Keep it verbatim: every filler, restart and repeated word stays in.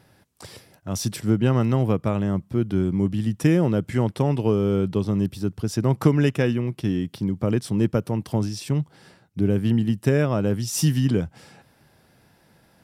Alors, si tu le veux bien, maintenant, on va parler un peu de mobilité. On a pu entendre euh, dans un épisode précédent Comlé Caillon qui, qui nous parlait de son épatante transition de la vie militaire à la vie civile.